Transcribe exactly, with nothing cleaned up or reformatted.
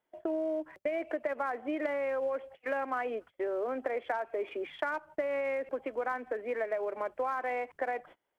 De câteva zile oscilăm aici, între șase și șapte. Cu siguranță zilele următoare cred